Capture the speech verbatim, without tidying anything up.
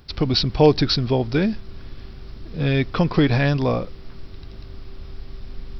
There's probably some politics involved there. Uh, concrete handler.